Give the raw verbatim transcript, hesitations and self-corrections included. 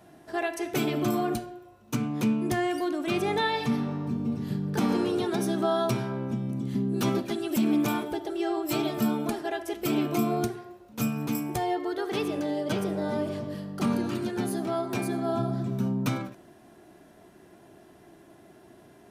Характер перебор, да я буду врединой, как ты меня называл. Нет, это не временно, в этом я уверена. Мой характер перебор, да я буду врединой, врединой, как ты меня называл, называл.